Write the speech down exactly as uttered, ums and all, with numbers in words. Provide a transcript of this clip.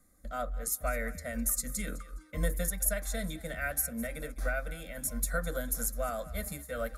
up as fire tends to do. In the physics section, you can add some negative gravity and some turbulence as well if you feel like